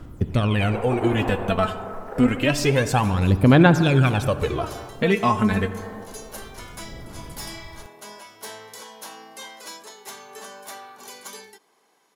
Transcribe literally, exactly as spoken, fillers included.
Tallian on yritettävä pyrkiä siihen samaan, eli mennään sillä yhdellä stopilla, eli ahnehdi.